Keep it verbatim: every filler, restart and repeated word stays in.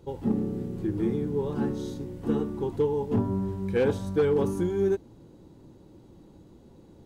君を愛したこと決して忘れ